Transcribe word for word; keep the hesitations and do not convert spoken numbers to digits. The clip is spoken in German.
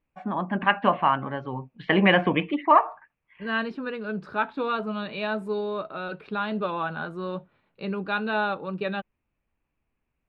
und einen Traktor fahren oder so. Stelle ich mir das so richtig vor? Na, nicht unbedingt im Traktor, sondern eher so äh, Kleinbauern. Also in Uganda und generell